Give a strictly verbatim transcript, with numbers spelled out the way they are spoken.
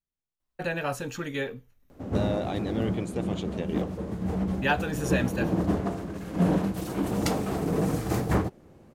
Deine Rasse, entschuldige. Äh, ein American Staffordshire Terrier. Ja, dann ist es Amstaff.